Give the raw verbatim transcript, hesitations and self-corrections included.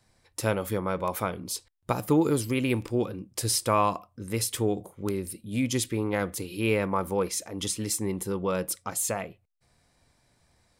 turn off your mobile phones. But I thought it was really important to start this talk with you just being able to hear my voice and just listening to the words I say.